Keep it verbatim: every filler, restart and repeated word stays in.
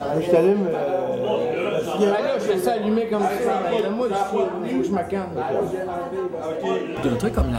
Je t'allume. Euh... Là, je laisse allumer comme ça. Moi, je me calme. Un truc comme